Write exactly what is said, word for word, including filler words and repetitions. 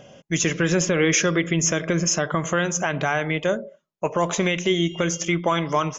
which represents the ratio between circle's circumference and diameter, approximately equals three point one